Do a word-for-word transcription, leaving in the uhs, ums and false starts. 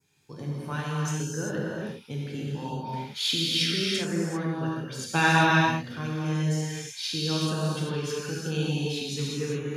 and finds the good in people. She treats everyone with respect and kindness. She also enjoys cooking. She's a really